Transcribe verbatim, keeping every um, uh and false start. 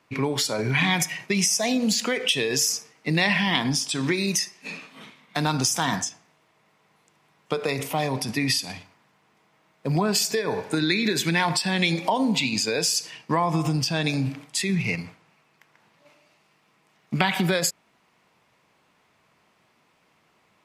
people also who had these same scriptures in their hands to read and understand, but they had failed to do so. And worse still, the leaders were now turning on Jesus rather than turning to him. Back in verse